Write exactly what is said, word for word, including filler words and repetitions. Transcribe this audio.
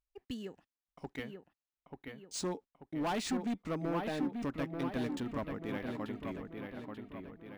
P O. Okay. P O. Okay. So okay. why should so we promote and protect intellectual property right according to you?